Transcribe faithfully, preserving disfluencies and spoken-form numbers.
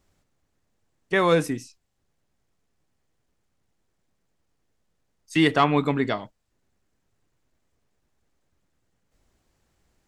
¿Qué vos decís? Sí, estaba muy complicado.